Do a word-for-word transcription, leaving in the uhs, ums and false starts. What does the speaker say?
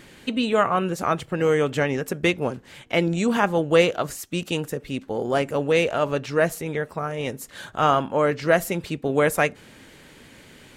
Maybe you're on this entrepreneurial journey. That's a big one. And you have a way of speaking to people, like a way of addressing your clients um, or addressing people where it's like,